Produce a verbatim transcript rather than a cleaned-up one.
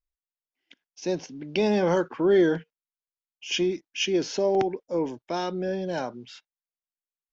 Since the beginning of her career, she she has sold over five million albums.